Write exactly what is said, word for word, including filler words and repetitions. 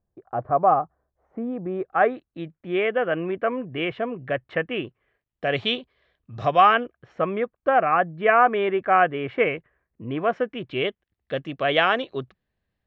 अथवा C B I इत्येतदन्वितं देशं गच्छति तर्हि भवान् संयुक्तराज्यामेरिकादेशे निवसति चेत् कतिपयानि उत्